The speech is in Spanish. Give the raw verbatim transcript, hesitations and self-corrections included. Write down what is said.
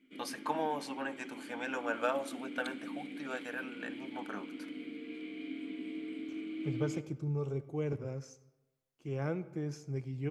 Entonces, ¿cómo supone que tu gemelo malvado, supuestamente justo, iba a querer el mismo producto? Lo que pasa es que tú no recuerdas que antes de que yo